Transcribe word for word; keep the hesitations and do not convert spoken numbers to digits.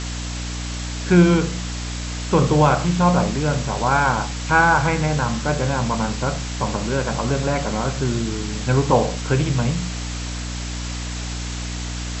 คือส่วนตัวพี่ชอบหลายเรื่องแต่ว่าถ้าให้แนะนำก็จะแนะนำประมาณสักสองสามเรื่องกันเอาเรื่องแรกกันแล้วก็คือนารูโตะเคยได้ยินไหม